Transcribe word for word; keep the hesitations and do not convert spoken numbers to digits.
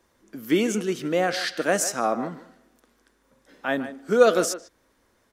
wesentlich mehr Stress haben, ein höheres